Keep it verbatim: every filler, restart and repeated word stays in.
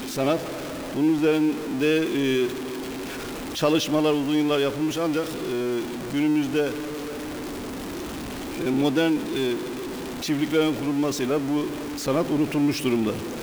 sanat. Bunun üzerinde e, çalışmalar uzun yıllar yapılmış ancak e, günümüzde e, modern e, çiftliklerin kurulmasıyla bu sanat unutulmuş durumda.